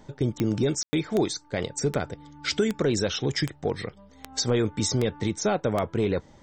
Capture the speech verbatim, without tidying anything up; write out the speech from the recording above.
контингент своих войск, конец цитаты, что и произошло чуть позже. В своем письме тридцатого апреля